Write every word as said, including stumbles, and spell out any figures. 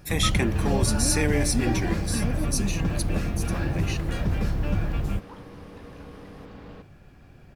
Fish can cause serious injuries, the physician explains to the patient.